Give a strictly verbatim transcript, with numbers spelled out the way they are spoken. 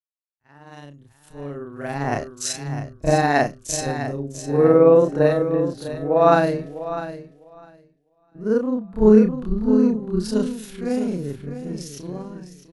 And for rats and bats and the world and his wife, Little Boy Blue was afraid of his life.